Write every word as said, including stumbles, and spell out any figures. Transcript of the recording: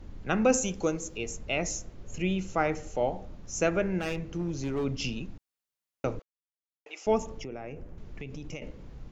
Number sequence is S three five four seven nine two zero G of twenty-fourth July twenty ten.